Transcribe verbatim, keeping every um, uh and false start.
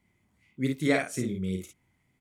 วิทยศิริเมธ